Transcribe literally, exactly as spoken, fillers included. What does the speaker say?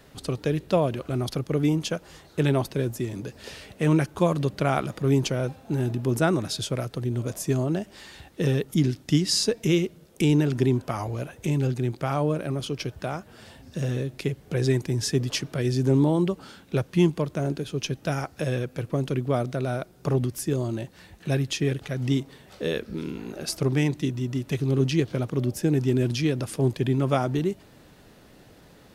il nostro territorio, la nostra provincia e le nostre aziende. È un accordo tra la provincia di Bolzano, l'assessorato all'innovazione, eh, il T I S e Enel Green Power. Enel Green Power è una società eh, che è presente in sedici paesi del mondo, la più importante società eh, per quanto riguarda la produzione, la ricerca di eh, strumenti di, di tecnologie per la produzione di energia da fonti rinnovabili.